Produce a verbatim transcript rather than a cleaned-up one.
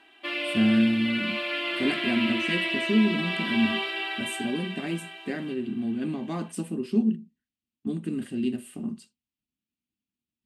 ف... فلا يعني لو شايف كشغل ممكن ألمانيا، بس لو أنت عايز تعمل الموضوعين مع بعض سفر وشغل ممكن نخلينا في فرنسا.